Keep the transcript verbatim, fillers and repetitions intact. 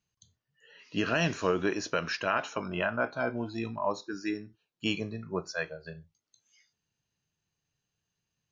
Die Reihenfolge ist beim Start vom Neanderthal-Museum aus gesehen gegen den Uhrzeigersinn.